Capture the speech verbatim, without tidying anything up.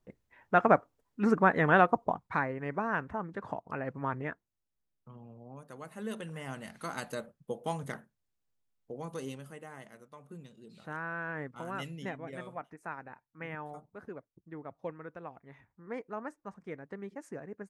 แล้วก็แบบรู้สึกว่าอย่างน้อยเราก็ปลอดภัยในบ้านถ้าเราเป็นเจ้าของอะไรประมาณเนี้ยอ๋อแต่ว่าถ้าเลือกเป็นแมวเนี่ยก็อาจจะปกป้องจากปกป้องตัวเองไม่ค่อยได้อาจจะต้องพึ่งอย่างอื่นหน่อยใช่เพอ่าราะว่าเน้นหนีเนี่ยอย่างเดียวในประวัติศาสตร์อะแมวครับก็คือแบบอยู่กับคนมาโดยตลอดไงไม่เราไม่เราสังเกตนะจะมีแค่เสือที่เป็น